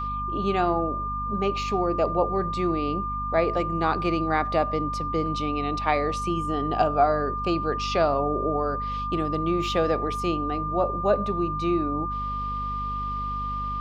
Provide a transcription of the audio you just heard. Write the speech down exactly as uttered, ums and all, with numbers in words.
you know, make sure that what we're doing, right, like not getting wrapped up into binging an entire season of our favorite show or, you know, the new show that we're seeing. Like what what do we do